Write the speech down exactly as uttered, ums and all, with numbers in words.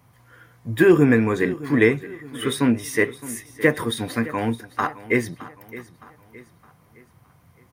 deux rue Mademoiselle Poulet, soixante-dix-sept, quatre cent cinquante à Esby